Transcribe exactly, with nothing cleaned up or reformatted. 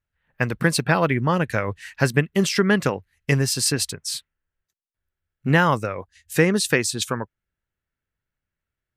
and the Principality of Monaco has been instrumental in this assistance. Now, though, famous faces from